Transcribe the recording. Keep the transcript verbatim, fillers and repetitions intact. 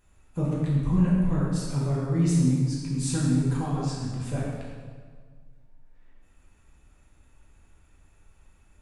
of the component parts of our reasonings concerning cause and effect.